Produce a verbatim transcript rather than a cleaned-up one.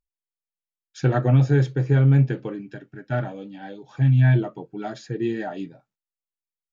Se la conoce especialmente por interpretar a doña Eugenia en la popular serie Aída.